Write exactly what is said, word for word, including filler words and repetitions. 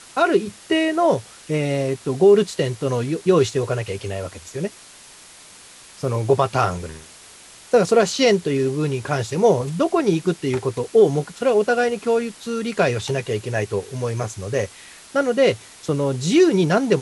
ある一定の、えっと、ゴール地点との用意しておかなきゃいけないわけですよね。そのごパターンぐらい。だからそれは支援という部分に関しても、どこに行くっていうことを、それはお互いに共通理解をしなきゃいけないと思いますので、なので、その自由に何でも